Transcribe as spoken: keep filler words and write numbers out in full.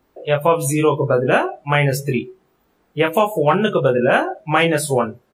f of zero க்கு பதிலா minus three, f of one க்கு பதிலா minus one.